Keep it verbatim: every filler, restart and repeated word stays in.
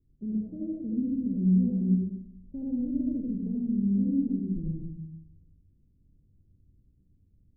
En los Juegos Olímpicos de Invierno, Sarah no participó en ninguna edición.